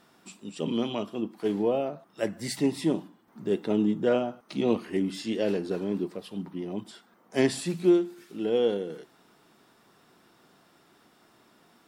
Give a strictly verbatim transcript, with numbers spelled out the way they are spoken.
Nous sommes même en train de prévoir la distinction des candidats qui ont réussi à l'examen de façon brillante, ainsi que leur